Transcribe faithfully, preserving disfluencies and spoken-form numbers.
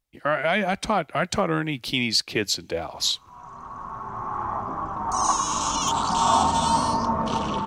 I, I taught I taught Ernie Keeney's kids in Dallas.